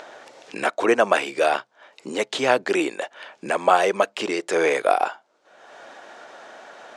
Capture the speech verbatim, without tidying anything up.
na kũrĩ na mahiga, nyeki ya green na maĩ makirĩte wega.